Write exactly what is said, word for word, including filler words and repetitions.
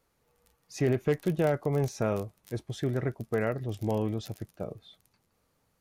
Si el efecto ya ha comenzado, es posible recuperar los módulos afectados.